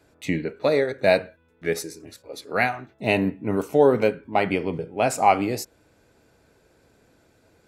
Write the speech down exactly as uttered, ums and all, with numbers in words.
to the player that this is an explosive round. And number four, that might be a little bit less obvious.